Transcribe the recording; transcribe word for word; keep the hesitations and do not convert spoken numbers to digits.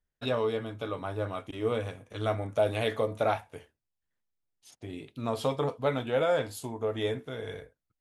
Ya obviamente lo más llamativo es, es la montaña, es el contraste. Sí, nosotros, bueno, yo era del suroriente